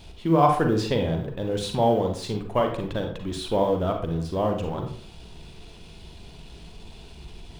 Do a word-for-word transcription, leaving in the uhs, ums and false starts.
Hugh offered his hand, and her small one seemed quite content to be swallowed up in his large one.